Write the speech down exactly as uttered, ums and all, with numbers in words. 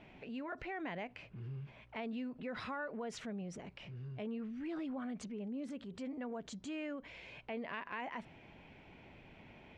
You were a paramedic, mm-hmm. and you your heart was for music, mm-hmm. and you really wanted to be in music. You didn't know what to do, and I. I, I